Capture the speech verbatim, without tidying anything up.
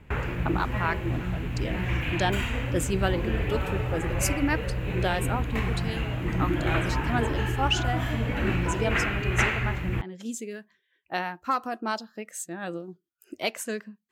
am Abhaken und validieren. Und dann das jeweilige Produkt wird quasi dazu gemappt und da ist auch die Route und auch da. Also kann man sich irgendwie vorstellen, also wir haben es mit so gemacht, wir haben eine riesige äh, PowerPoint-Matrix, ja, also Excel